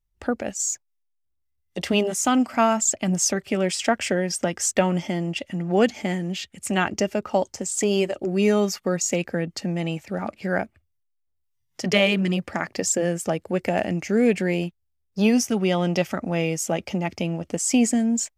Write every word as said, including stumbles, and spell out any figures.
purpose. Between the sun cross and the circular structures like Stonehenge and Woodhenge, it's not difficult to see that wheels were sacred to many throughout Europe. Today, many practices like Wicca and Druidry use the wheel in different ways, like connecting with the seasons,